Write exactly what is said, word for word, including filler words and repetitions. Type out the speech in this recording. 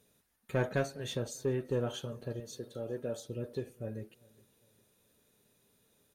کرکس نشسته، درخشانترین ستاره در صورت فلک